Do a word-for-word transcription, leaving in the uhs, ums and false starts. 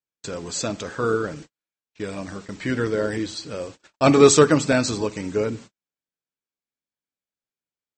uh, was sent to her, and she had it on her computer there. He's, uh, under the circumstances, looking good.